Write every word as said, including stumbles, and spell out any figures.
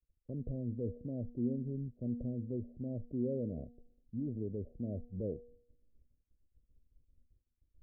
Sometimes they smash the engine, sometimes they smash the aeronaut. Usually they smash both.